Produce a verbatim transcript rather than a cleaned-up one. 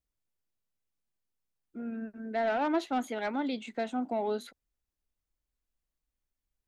Hum, bah alors là, moi, je pense que c'est vraiment l'éducation qu'on reçoit.